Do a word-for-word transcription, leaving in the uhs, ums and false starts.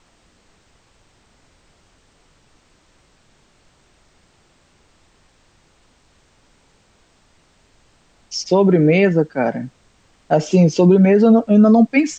Sobremesa, cara. Assim, sobremesa eu não- eu ainda não pensei